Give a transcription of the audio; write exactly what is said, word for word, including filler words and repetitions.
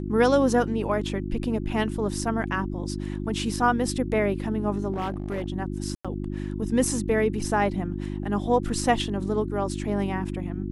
Marilla was out in the orchard picking a panful of summer apples when she saw Mister Barry coming over the log bridge and up the slope, with Missus Barry beside him and a whole procession of little girls trailing after him.